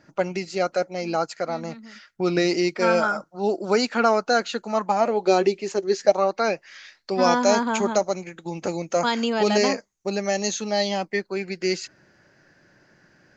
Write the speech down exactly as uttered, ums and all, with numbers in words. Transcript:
पंडित जी आता है अपना इलाज हम्म कराने। हम्म हम्म। बोले एक हाँ हाँ अ, वो वही खड़ा होता है अक्षय कुमार बाहर, वो गाड़ी की सर्विस कर रहा होता है। तो वो हाँ आता है हाँ हाँ छोटा हाँ। पंडित घूमता घूमता। पानी वाला बोले ना। बोले मैंने सुना है यहाँ पे कोई विदेश